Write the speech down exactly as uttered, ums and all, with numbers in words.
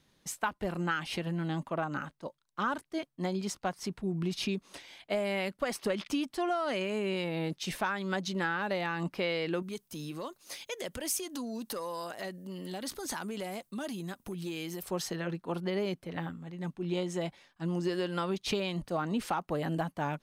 sta per nascere, non è ancora nato. Arte negli spazi pubblici. Eh, questo è il titolo e ci fa immaginare anche l'obiettivo, ed è presieduto, eh, la responsabile è Marina Pugliese, forse la ricorderete, la Marina Pugliese al Museo del Novecento anni fa, poi è andata